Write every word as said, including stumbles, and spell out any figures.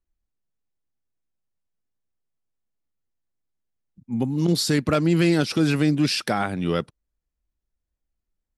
Não sei, pra mim vem, as coisas vêm do escárnio. É